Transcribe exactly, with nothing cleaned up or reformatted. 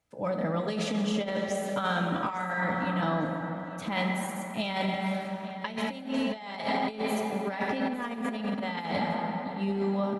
or their relationships um, are, you know, tense. And I think that it's recognizing that you